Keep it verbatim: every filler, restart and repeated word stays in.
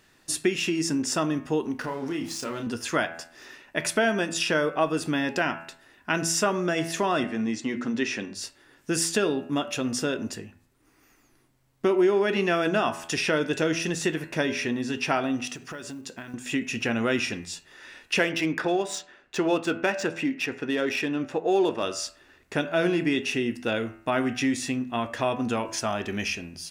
Species and some important coral reefs are under threat. Experiments show others may adapt, and some may thrive in these new conditions. There's still much uncertainty. But we already know enough to show that ocean acidification is a challenge to present and future generations. Changing course towards a better future for the ocean and for all of us can only be achieved, though, by reducing our carbon dioxide emissions.